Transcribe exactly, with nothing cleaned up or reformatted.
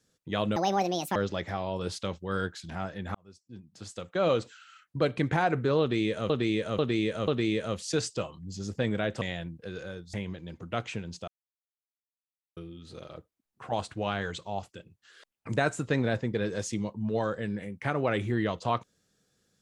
y'all know way more than me as far as like how all this stuff works and how and how this, this stuff goes. But compatibility of ability of ability of systems is a thing that I tell and as payment and production and stuff. Those uh, crossed wires often. That's the thing that I think that I see more and, and kind of what I hear y'all talk